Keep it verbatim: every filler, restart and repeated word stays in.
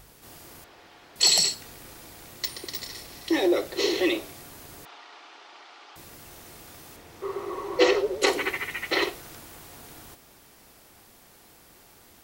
Oh, look, Trini.